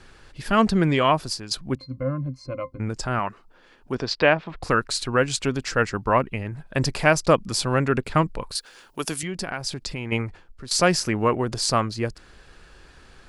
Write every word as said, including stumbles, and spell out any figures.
He found him in the offices which the Baron had set up in the town, with a staff of clerks to register the treasure brought in and to cast up the surrendered account books, with a view to ascertaining precisely what were the sums yet.